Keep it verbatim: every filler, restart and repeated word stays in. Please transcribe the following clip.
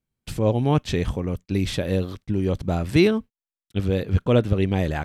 פלטפורמות שיכולות להישאר תלויות באוויר, ו- וכל הדברים האלה.